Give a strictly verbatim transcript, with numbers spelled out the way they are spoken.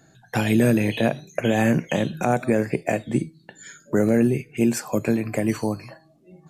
Tyler later ran an art gallery at the Beverly Hills Hotel in California.